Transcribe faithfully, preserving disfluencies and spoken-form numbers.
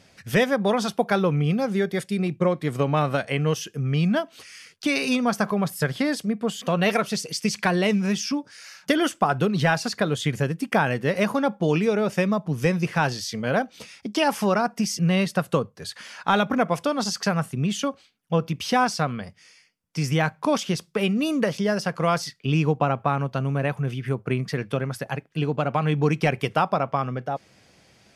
Βέβαια μπορώ να σας πω καλό μήνα, διότι αυτή είναι η πρώτη εβδομάδα ενός μήνα και είμαστε ακόμα στις αρχές. Μήπως τον έγραψες στις καλένδες σου? Τέλος πάντων, γεια σας, καλώς ήρθατε. Τι κάνετε? Έχω ένα πολύ ωραίο θέμα που δεν διχάζει σήμερα και αφορά τις νέες ταυτότητες. Αλλά πριν από αυτό να σας ξαναθυμίσω ότι πιάσαμε τις διακόσιες πενήντα χιλιάδες ακροάσεις, λίγο παραπάνω, τα νούμερα έχουν βγει πιο πριν, ξέρετε, τώρα είμαστε λίγο παραπάνω ή μπορεί και αρκετά παραπάνω μετά